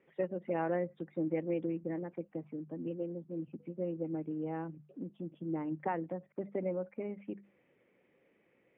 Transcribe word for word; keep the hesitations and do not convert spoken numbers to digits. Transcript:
asociado a la destrucción de armero y gran afectación también en los municipios de Villa María y Chinchiná, en Caldas, pues tenemos que decir